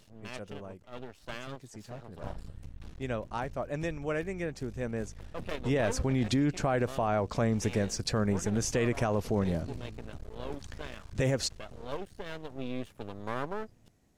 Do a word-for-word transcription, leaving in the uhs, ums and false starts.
each other like other sounds. What is he talking about? You know, I thought, and then what I didn't get into with him is, okay, yes, when you do try to file claims against attorneys in the state of California, they have that low sound that we use for the murmur.